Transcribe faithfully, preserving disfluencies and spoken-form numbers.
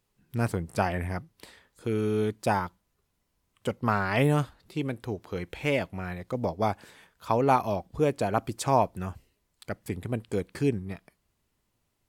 น่าสนใจนะครับคือจากจดหมายเนาะที่มันถูกเผยแพร่ออกมาเนี่ยก็บอกว่าเขาลาออกเพื่อจะรับผิดชอบเนาะกับสิ่งที่มันเกิดขึ้นเนี่ย